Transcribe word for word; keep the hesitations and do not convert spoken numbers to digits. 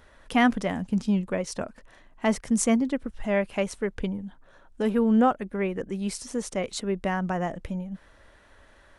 Camperdown, continued Greystock, has consented to prepare a case for opinion, though he will not agree that the Eustace estate shall be bound by that opinion.